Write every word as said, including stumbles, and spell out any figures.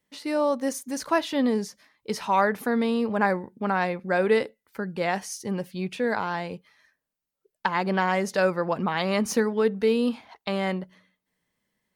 Seal, this this question is is hard for me. When I when I wrote it for guests in the future, I agonized over what my answer would be, and